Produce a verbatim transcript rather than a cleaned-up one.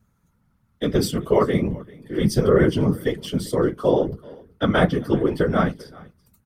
In this recording, he reads an original fiction story called A Magical Winter Night.